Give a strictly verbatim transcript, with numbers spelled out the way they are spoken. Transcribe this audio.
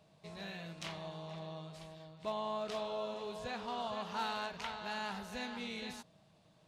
با روزه ها هر لحظه می